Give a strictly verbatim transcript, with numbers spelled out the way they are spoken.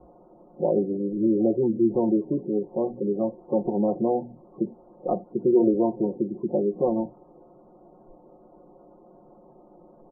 Bon, j'imagine deux ans de foot, je pense que les gens qui sont pour maintenant, c'est, c'est toujours les gens qui ont fait du foot avec toi, non?